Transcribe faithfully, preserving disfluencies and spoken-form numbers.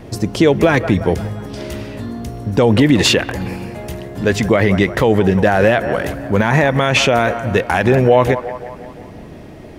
to kill black people, don't give you the shot. Let you go ahead and get COVID and die that way. When I had my shot, I didn't walk it.